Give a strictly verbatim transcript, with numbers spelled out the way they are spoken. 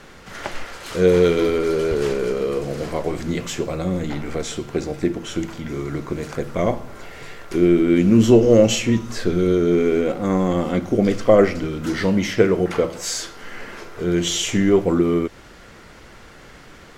Euh, on va revenir sur Alain, il va se présenter pour ceux qui ne le, le connaîtraient pas. Euh, nous aurons ensuite euh, un, un court-métrage de, de Jean-Michel Roperts euh, sur le